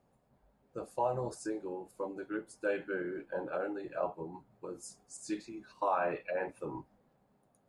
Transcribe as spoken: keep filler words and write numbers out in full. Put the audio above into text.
The final single from the group's debut and only album was "City High Anthem".